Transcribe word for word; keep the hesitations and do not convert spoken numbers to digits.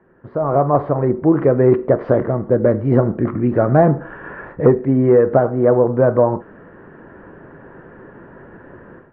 Ça, en ramassant les poules qui avaient quatre cinq ans, peut-être ben dix ans de plus que lui quand même, et puis euh, par y avoir bu un banc.